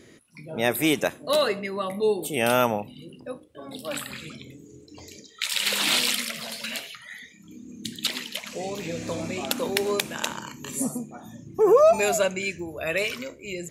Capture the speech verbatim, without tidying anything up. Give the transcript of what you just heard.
Minha vida. Oi, meu amor. Te amo. Eu amo você. Hoje eu tomei todas. Meus amigos Arênio e